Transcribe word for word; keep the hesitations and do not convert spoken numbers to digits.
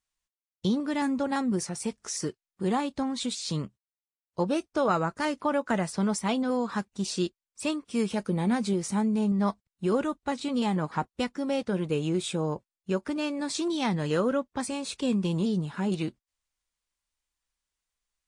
イングランド南部サセックス、ブライトン出身。オベットは若い頃からその才能を発揮し、せんきゅうひゃくななじゅうさんねんのヨーロッパジュニアのはっぴゃくメートルで優勝、翌年のシニアのヨーロッパ選手権でにいに入る。